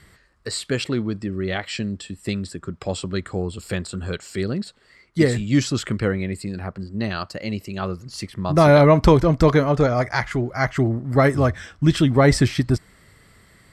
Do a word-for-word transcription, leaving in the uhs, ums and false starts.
especially with the reaction to things that could possibly cause offense and hurt feelings. Yeah. It's useless comparing anything that happens now to anything other than six months no, ago. No, I'm talking, I'm talking, I'm talking like actual, actual, ra- like literally racist shit that's